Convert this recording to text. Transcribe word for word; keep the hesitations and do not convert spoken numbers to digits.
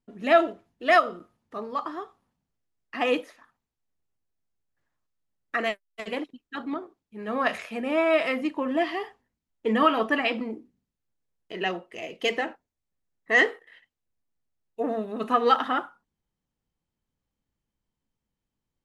لو لو طلقها هيدفع. انا جالي صدمه ان هو الخناقه دي كلها ان هو لو طلع ابن، لو ك- كده، ها، وطلقها